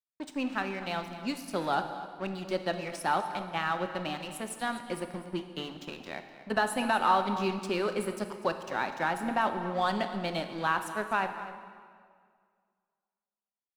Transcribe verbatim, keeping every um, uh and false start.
between how your nails used to look when you did them yourself and now with the Mani system is a complete game changer. The best thing about Olive and June too is it's a quick dry. Dries in about one minute, lasts for five